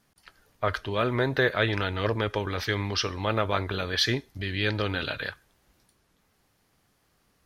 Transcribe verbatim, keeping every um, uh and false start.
Actualmente hay una enorme población musulmana bangladesí viviendo en el área.